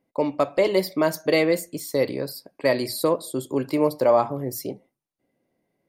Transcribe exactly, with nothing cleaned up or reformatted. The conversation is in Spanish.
Con papeles más breves y serios, realizó sus últimos trabajos en cine.